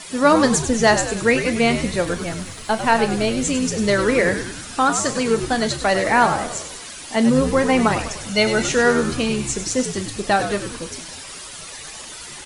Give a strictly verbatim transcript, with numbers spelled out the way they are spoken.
The Romans possessed the great advantage over him of having magazines in their rear, constantly replenished by their allies, and move where they might, they were sure of obtaining subsistence without difficulty.